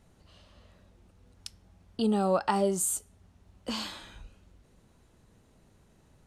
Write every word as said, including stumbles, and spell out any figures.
you know, as